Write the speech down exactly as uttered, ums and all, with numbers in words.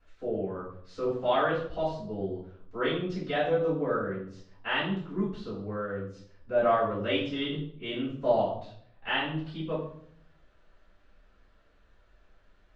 four. So far as possible, bring together the words and groups of words that are related in thought, and keep a